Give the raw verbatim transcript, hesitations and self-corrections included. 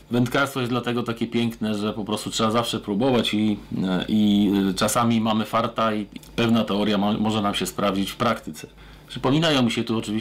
Wędkarstwo jest dlatego takie piękne, że po prostu trzeba zawsze próbować i, i czasami mamy farta i pewna teoria ma, może nam się sprawdzić w praktyce. Przypominają mi się tu oczywiście